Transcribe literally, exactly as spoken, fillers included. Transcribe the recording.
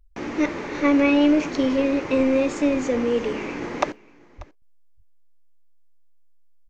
Hi, my name is Keegan, and this is a meteor.